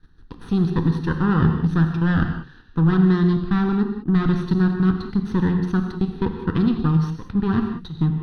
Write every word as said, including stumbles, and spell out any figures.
It seems that Mister Earl is left alone, the one man in Parliament modest enough not to consider himself to be fit for any place that can be offered to him.